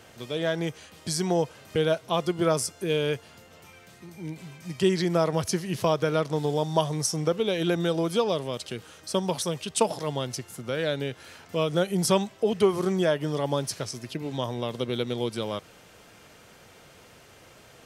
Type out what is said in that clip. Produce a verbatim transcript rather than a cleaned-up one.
da. Yəni bizim o belə adı biraz e, qeyri-normativ ifadələrlə olan mahnısında belə elə melodiyalar var ki, sən baxsan ki, çox romantikdir də. Yəni insan o dövrün yəqin romantikasıdır ki, bu mahnılarda belə melodiyalar.